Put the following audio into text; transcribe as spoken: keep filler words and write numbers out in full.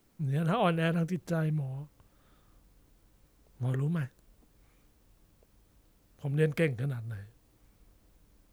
เนี่ยถ้าอ่อนแอทางจิตใจหมอหมอรู้ไหมผมเรียนเก่งขนาดไหน